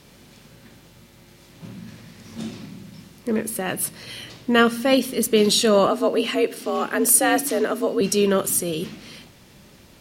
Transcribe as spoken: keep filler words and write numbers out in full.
And it says, "Now faith is being sure of what we hope for and certain of what we do not see."